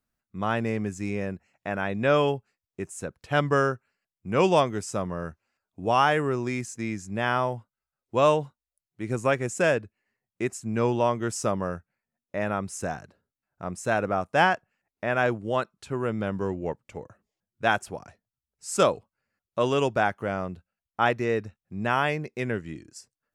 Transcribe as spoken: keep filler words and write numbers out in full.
My name is Ian, and I know it's September, no longer summer. Why release these now? Well, because like I said, it's no longer summer, and I'm sad. I'm sad about that, and I want to remember Warped Tour. That's why. So, a little background. I did nine interviews